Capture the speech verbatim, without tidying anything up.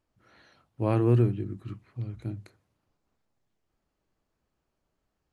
Var var, öyle bir grup var kanka.